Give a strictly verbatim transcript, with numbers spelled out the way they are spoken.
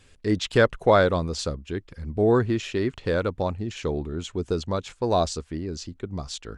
H. kept quiet on the subject, and bore his shaved head upon his shoulders with as much philosophy as he could muster.